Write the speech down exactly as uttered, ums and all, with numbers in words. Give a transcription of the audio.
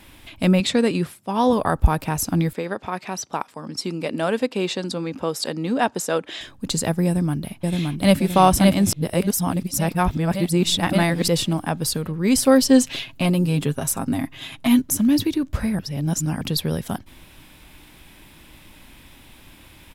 And make sure that you follow our podcast on your favorite podcast platform so you can get notifications when we post a new episode, which is every other Monday. Every other Monday. And if you follow us on Instagram, my additional episode resources and engage with us on there. And sometimes we do prayers, and that's not, which is really fun.